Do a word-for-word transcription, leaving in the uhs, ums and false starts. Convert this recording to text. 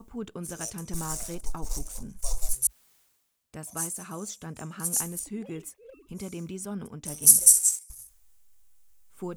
Obhut unserer Tante Margret aufwuchsen. Das Weiße Haus stand am Hang eines Hügels, hinter dem die Sonne unterging. Vor